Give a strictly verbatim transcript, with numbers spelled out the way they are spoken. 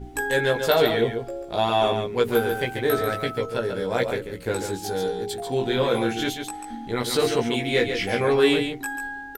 and they'll tell you um, whether they think it is, and I think they'll tell you they like it because it's a it's a cool deal. And there's just, you know, social media generally